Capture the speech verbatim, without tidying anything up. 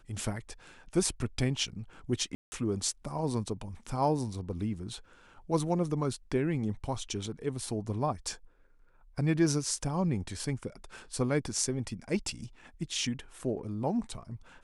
In fact, this pretension, which influenced thousands upon thousands of believers, was one of the most daring impostures that ever saw the light. And it is astounding to think that, so late as seventeen eighty, it should, for a long time,